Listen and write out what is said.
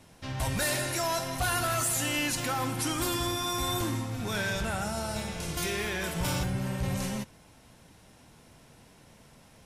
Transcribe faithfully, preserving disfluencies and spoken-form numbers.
I'll make your fantasies come true when I